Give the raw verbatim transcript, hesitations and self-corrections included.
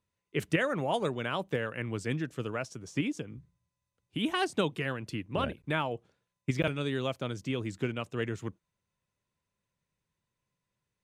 If Darren Waller went out there and was injured for the rest of the season, he has no guaranteed money. Right. Now, he's got another year left on his deal. He's good enough the Raiders would